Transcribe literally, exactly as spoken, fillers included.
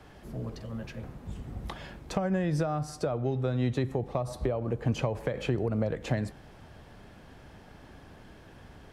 for telemetry. Tony's asked, uh, will the new G four Plus be able to control factory automatic transmission?